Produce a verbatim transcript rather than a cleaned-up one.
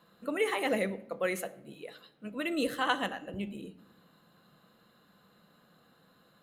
ก็ไม่ได้ให้อะไรกับบริษัทอยู่ดีอะค่ะ มันก็ไม่ได้มีค่าขนาดนั้นอยู่ดี